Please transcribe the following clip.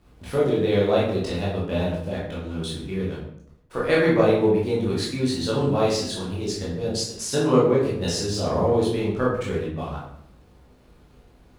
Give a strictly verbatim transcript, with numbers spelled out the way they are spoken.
Further, they are likely to have a bad effect on those who hear them. For everybody will begin to excuse his own vices when he is convinced that similar wickednesses are always being perpetrated by